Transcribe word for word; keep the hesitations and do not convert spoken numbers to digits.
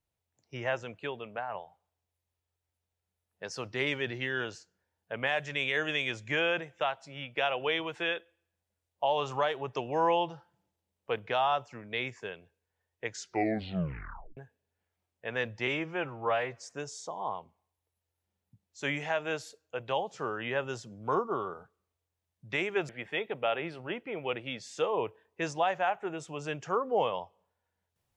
he has him killed in battle. And so David here is imagining everything is good. He thought he got away with it. All is right with the world. But God, through Nathan, exposes him. And then David writes this psalm. So you have this adulterer, you have this murderer. David, if you think about it, he's reaping what he sowed. His life after this was in turmoil.